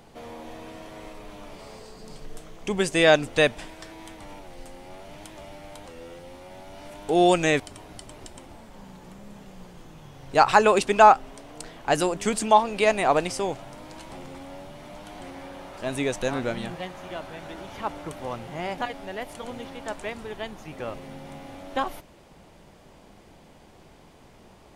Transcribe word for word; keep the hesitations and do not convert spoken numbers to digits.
Du bist eher ein Depp. Ohne... Ja, hallo, ich bin da. Also, Tür zu machen gerne, aber nicht so. Rennsieger ist Bamble bei mir. Rennsieger, Bamble, ich hab gewonnen. Hä? Seit in der letzten Runde steht da Bamble Rennsieger. Das